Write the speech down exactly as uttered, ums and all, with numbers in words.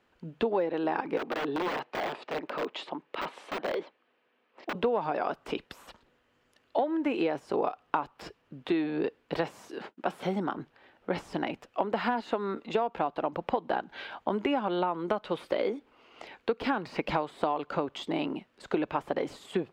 Då är det läge att börja leta efter en coach som passar dig. Och då har jag ett tips. Om det är så att du, res, vad säger man? Resonate. Om det här som jag pratar om på podden, om det har landat hos dig, då kanske kausal coachning skulle passa dig super